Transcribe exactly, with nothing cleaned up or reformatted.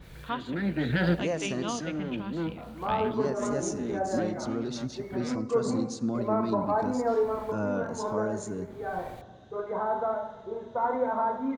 Possibly. Like Yes, they know it's they can trust you, right? yes, yes. It's it's a relationship based on trust, and it's more humane because, uh, as far as uh,